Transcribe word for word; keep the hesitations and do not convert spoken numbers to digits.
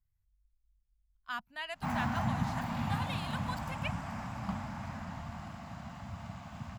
আপনার এত টাকা পয়সা তাহলে এলো কোত্থেকে?